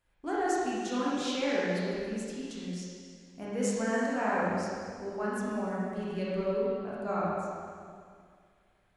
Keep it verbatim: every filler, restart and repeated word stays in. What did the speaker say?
Let us be joint sharers with these teachers, and this land of ours will once more be the abode of gods.